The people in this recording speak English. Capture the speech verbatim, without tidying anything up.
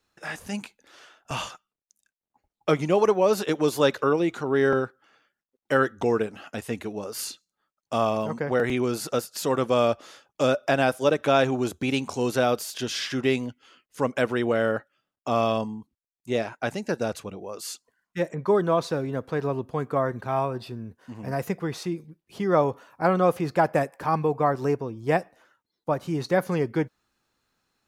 I think, oh, oh, you know what it was? It was like early career Eric Gordon, I think it was, um, okay. where he was a sort of a, a an athletic guy who was beating closeouts, just shooting from everywhere. Um, yeah, I think that that's what it was. Yeah, and Gordon also, you know, played a level point guard in college, and mm-hmm. and I think we see Herro. I don't know if he's got that combo guard label yet, but he is definitely a good